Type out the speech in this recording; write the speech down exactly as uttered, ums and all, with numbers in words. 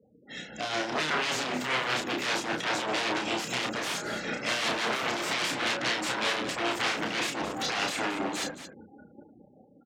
Uh, one reason for it was because we're preserving the East Campus, and we're going to face weapons and adding twenty-five additional classrooms.